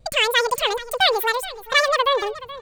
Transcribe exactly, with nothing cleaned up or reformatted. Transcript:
times I have determined to burn these letters, but I have never burned them.